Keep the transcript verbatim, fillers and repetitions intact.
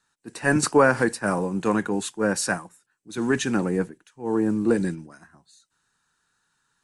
The Ten Square Hotel on Donegal Square South was originally a Victorian linen warehouse.